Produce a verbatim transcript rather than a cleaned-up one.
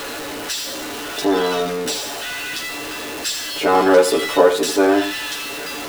And genres, of course, is there.